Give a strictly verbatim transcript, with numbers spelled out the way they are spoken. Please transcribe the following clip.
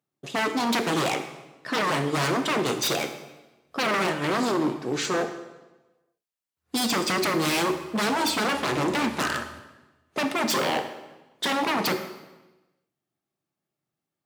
天阴这个脸，靠养羊赚点钱，供两儿一女读书。一九九九年，娘娘学了法轮大法，但不久，中共就